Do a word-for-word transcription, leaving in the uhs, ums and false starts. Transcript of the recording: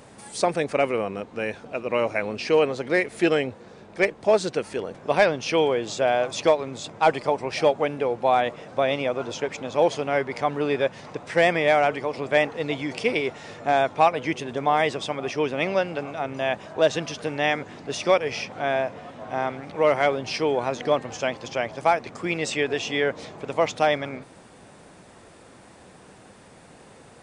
Something for everyone at the at the Royal Highland Show, and there's a great feeling, great positive feeling. The Highland Show is uh, Scotland's agricultural shop window by by any other description. It's also now become really the, the premier agricultural event in the U K, uh, partly due to the demise of some of the shows in England and, and uh, less interest in them. The Scottish uh, um, Royal Highland Show has gone from strength to strength. The fact the Queen is here this year for the first time in